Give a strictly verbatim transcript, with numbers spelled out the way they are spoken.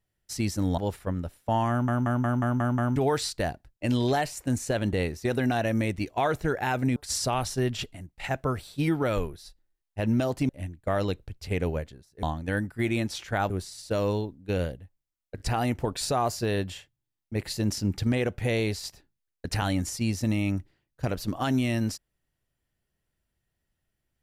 season level from the farm doorstep in less than seven days. The other night I made the Arthur Avenue sausage and pepper heroes. Had melty and garlic potato wedges. Long. Their ingredients travel was so good. Italian pork sausage, mixed in some tomato paste, Italian seasoning, cut up some onions,